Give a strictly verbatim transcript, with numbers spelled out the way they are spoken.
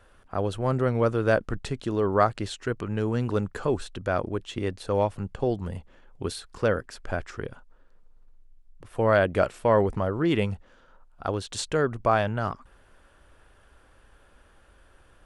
I was wondering whether that particular rocky strip of New England coast about which he had so often told me was Clerix Patria. Before I had got far with my reading, I was disturbed by a knock.